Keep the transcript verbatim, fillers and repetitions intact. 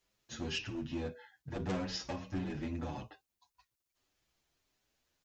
Zur Studie "The Birth of the Living God".